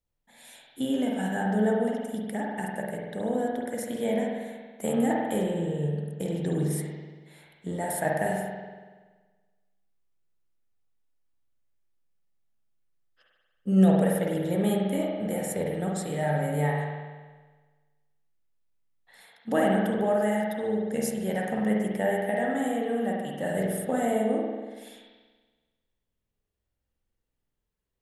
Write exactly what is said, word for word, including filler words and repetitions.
y le vas dando la vueltica hasta que toda tu quesillera tenga el, el dulce. La sacas. No, preferiblemente de acero inoxidable, Diana. Bueno, tú bordeas tu quesillera completica de caramelo, la quitas del fuego.